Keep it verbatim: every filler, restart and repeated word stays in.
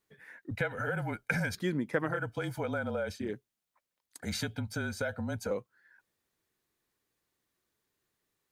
Kevin Huerter was, excuse me, Kevin Huerter played for Atlanta last year. They shipped him to Sacramento.